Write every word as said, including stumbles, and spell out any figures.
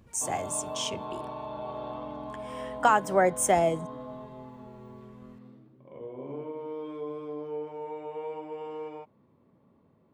says it should be. God's word says,